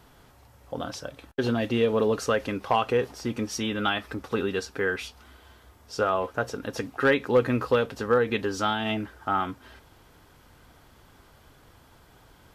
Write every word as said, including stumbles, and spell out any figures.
Hold on a sec. Here's an idea of what it looks like in pocket, so you can see the knife completely disappears. So that's an, it's a great looking clip. It's a very good design. Um,